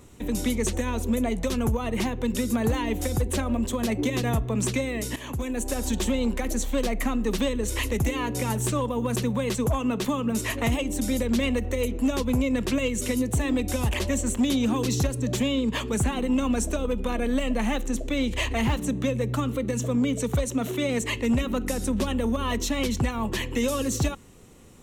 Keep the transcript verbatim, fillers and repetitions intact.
Biggest doubts, man, I don't know what happened with my life. Every time I'm trying to get up, I'm scared. When I start to drink, I just feel like I'm the villain. The day I got sober was the way to all my problems. I hate to be the man that they ignoring in a place. Can you tell me, God, this is me, oh, it's just a dream. Was hiding on my story, but I learned I have to speak. I have to build the confidence for me to face my fears. They never got to wonder why I changed now. They always just